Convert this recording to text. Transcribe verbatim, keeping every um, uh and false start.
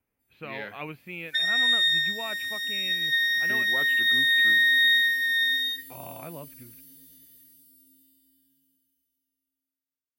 So yeah. I was seeing, and I don't know, did you watch fucking... I know Dude, it, watch the Goof Troop. Oh, I love Goof